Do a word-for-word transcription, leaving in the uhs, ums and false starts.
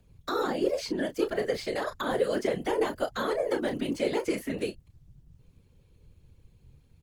ఆ ఐరిష్ నృత్య ప్రదర్శన ఆ రోజంతా నాకు ఆనందం అనిపించేలా చేసింది.